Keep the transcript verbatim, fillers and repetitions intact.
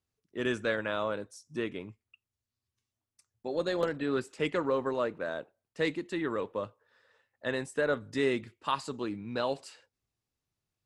it is there now and it's digging. But what they want to do is take a rover like that, take it to Europa, and instead of dig, possibly melt